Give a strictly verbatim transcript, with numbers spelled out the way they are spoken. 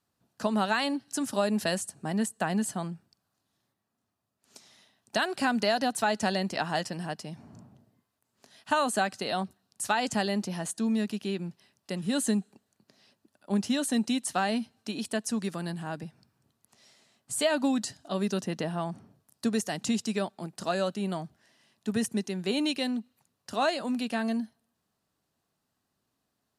Komm herein zum Freudenfest meines deines Herrn. Dann kam der, der zwei Talente erhalten hatte. Herr, sagte er, zwei Talente hast du mir gegeben, denn hier sind, und hier sind die zwei, die ich dazu gewonnen habe. Sehr gut, erwiderte der Herr. Du bist ein tüchtiger und treuer Diener. Du bist mit dem wenigen treu umgegangen.